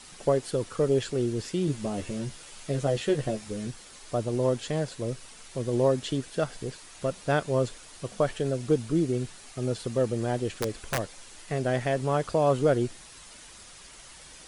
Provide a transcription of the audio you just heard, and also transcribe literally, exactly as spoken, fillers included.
quite so courteously received by him as I should have been by the Lord Chancellor or the Lord Chief Justice, but that was a question of good breeding on the suburban magistrate's part, and I had my claws ready